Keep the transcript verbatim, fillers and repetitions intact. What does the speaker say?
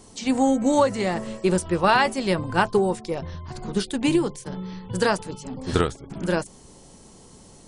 чревоугодия и воспевателем готовки. Откуда что берется? Здравствуйте. Здравствуйте. Здравствуйте.